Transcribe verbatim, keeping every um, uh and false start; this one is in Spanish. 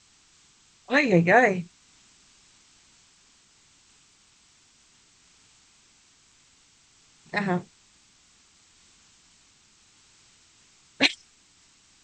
Ay, ay, ay. Ajá.